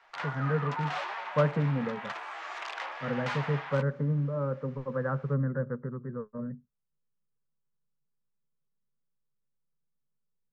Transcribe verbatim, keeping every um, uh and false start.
तो hundred rupees पर team मिलेगा, और वैसे तो पर टीम तुमको पचास रुपये मिल रहे हैं, फिफ्टी रुपीज़ होंगे।